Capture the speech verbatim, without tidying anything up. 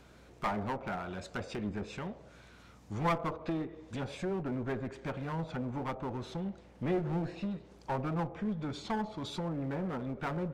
par exemple la, la spatialisation, vont apporter bien sûr de nouvelles expériences, un nouveau rapport au son, mais vont aussi, en donnant plus de sens au son lui-même, nous permettre